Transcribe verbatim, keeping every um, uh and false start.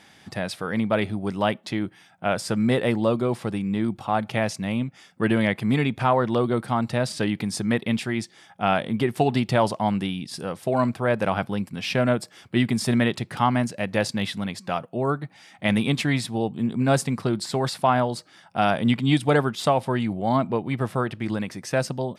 Test for anybody who would like to uh, submit a logo for the new podcast name. We're doing a community-powered logo contest, so you can submit entries uh, and get full details on the uh, forum thread that I'll have linked in the show notes, but you can submit it to comments at destination linux dot org, and the entries will must include source files, uh, and you can use whatever software you want, but we prefer it to be Linux accessible.